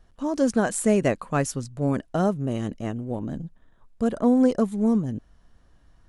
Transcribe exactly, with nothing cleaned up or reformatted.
Paul does not say that Christ was born of man and woman, but only of woman.